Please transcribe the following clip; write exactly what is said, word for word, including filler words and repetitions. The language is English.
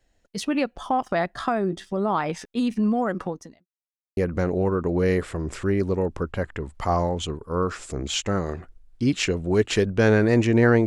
It's really a pathway, a code for life, even more important. He had been ordered away from three little protective piles of earth and stone, each of which had been an engineering